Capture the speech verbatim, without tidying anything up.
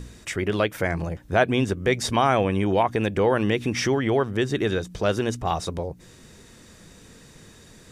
treated like family. That means a big smile when you walk in the door and making sure your visit is as pleasant as possible.